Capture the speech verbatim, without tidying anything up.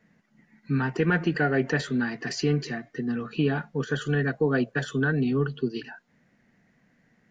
Matematika gaitasuna eta zientzia-teknologia osasunerako gaitasuna neurtu dira.